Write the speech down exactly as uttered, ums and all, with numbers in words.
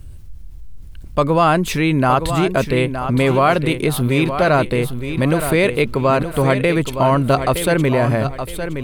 ਭਗਵਾਨ ਸ਼੍ਰੀ ਨਾਥ ਜੀ ਅਤੇ ਮੇਵਾੜ ਦੀ ਇਸ ਵੀਰ ਧਰਾ ਤੇ ਮੈਨੂੰ ਫਿਰ ਇੱਕ ਵਾਰ ਤੁਹਾਡੇ ਵਿੱਚ ਆਉਣ ਦਾ ਅਵਸਰ ਮਿਲਿਆ ਹੈ।